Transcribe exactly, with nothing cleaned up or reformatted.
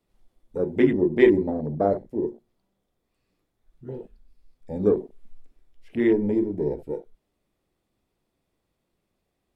The beaver bit him on the back foot. Really? And look, scared me to death.